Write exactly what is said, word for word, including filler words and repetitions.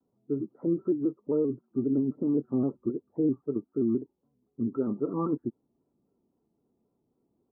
Does it pay for your clothes? Does it maintain the house? Does it pay for the food? And grounds are honesty.